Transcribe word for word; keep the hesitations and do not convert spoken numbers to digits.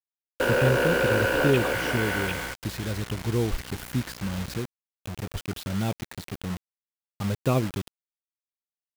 Το πέμπτο και τελευταίο επεισόδιο της σειράς για το growth και fixed mindset, τον τρόπο σκέψης ανάπτυξης και τον αμετάβλητο